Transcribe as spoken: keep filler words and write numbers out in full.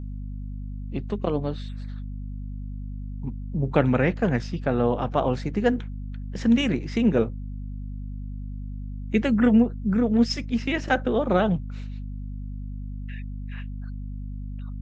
Itu kalau nggak s- bukan mereka nggak sih kalau apa All City kan sendiri single. Itu grup mu- grup musik isinya satu orang.